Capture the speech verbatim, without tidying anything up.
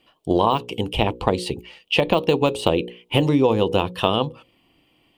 Lock and cap pricing. Check out their website, henry oil dot com.